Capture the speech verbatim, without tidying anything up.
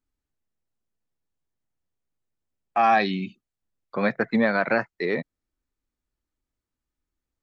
Ay, con esta sí me agarraste, ¿eh?